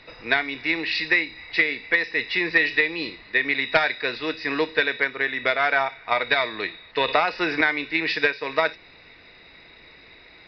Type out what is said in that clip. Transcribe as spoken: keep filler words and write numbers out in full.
Ne amintim și de cei peste cincizeci de mii de militari căzuți în luptele pentru eliberarea Ardealului. Tot astăzi ne amintim și de soldați